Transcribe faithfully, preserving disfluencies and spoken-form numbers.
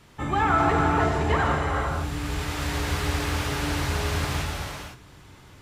Where are we supposed to go?